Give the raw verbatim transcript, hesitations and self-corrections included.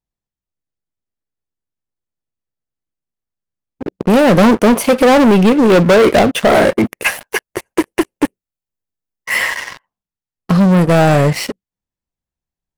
Yeah, don't don't take it out of me. Give me a break. I'm trying. Oh my gosh.